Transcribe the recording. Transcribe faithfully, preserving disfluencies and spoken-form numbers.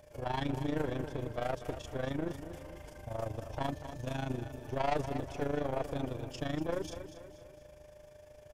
line here into the basket strainers. Uh, the pump then draws the material up into the chambers.